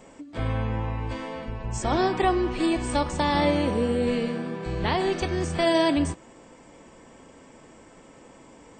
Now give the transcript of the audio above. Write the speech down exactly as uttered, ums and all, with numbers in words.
สอตรมเพียบสอกใสได้จันเสนึง